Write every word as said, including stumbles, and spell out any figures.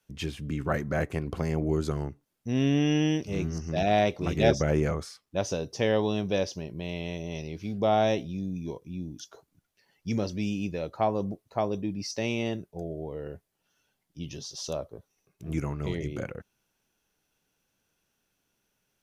just be right back in playing Warzone. Mm, exactly. Mm-hmm. Like that's, everybody else. That's a terrible investment, man. If you buy it, you you you you must be either a Call of Call of Duty stan or you just a sucker. You don't know Period. Any better.